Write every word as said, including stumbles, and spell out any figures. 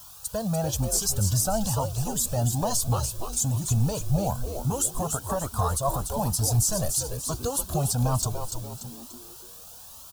Spend management system designed to help you spend less money so you can make more. Most corporate credit cards offer points as incentives, but those points amount to